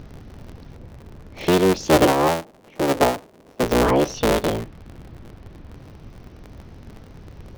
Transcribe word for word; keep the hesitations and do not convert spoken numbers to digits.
Фильм сериал флэбэк, седьмая серия.